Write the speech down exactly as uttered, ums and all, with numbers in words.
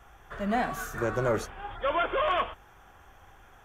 The nurse. The, the nurse.